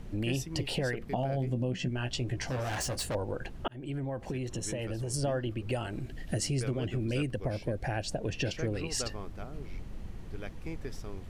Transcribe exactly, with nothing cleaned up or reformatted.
me to carry all the motion matching controller assets forward. I'm even more pleased to say that this has already begun, as he's the one who made the parkour patch that was just released.